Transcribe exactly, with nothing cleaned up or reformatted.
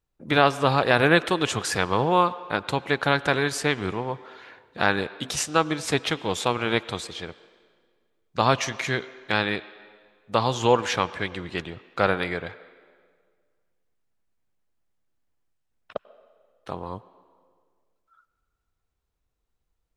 Biraz daha yani Renekton'u da çok sevmem ama yani top lane karakterleri sevmiyorum ama yani ikisinden birini seçecek olsam Renekton seçerim. Daha çünkü yani daha zor bir şampiyon gibi geliyor Garen'e göre. Tamam.